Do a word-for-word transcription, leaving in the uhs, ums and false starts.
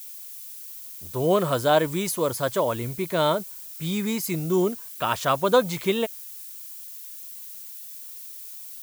दोन हजार वीस वर्साच्या ऑलिंपिकांत पी.व्ही. सिंधून कांशा पदक जिखिल्लें.